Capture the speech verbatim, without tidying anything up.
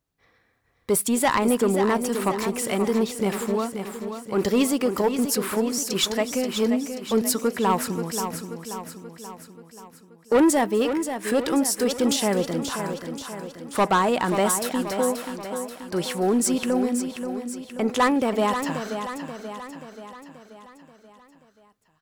Bis diese einige Monate vor Kriegsende nicht mehr fuhr und riesige Gruppen zu Fuß die Strecke hin und zurück laufen mussten. Unser Weg führt uns durch den Sheridan Park, vorbei am Westfriedhof, durch Wohnsiedlungen, entlang der Wärter.